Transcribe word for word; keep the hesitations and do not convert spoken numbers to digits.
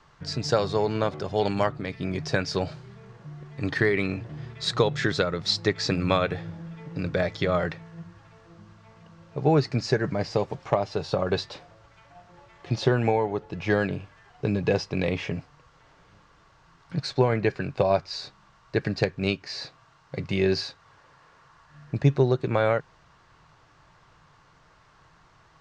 Since I was old enough to hold a mark-making utensil and creating sculptures out of sticks and mud in the backyard, I've always considered myself a process artist, concerned more with the journey than the destination, exploring different thoughts, different techniques, ideas. When people look at my art,